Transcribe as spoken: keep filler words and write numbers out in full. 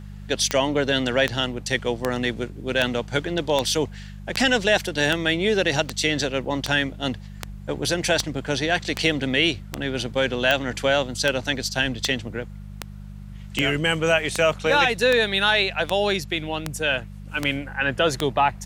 got stronger, then the right hand would take over and he would, would end up hooking the ball. So I kind of left it to him. I knew that he had to change it at one time, and it was interesting because he actually came to me when he was about eleven or twelve and said, I think it's time to change my grip. Do you yeah. remember that yourself, clearly? Yeah, I do. I mean, I, I've always been one to, I mean, and it does go back to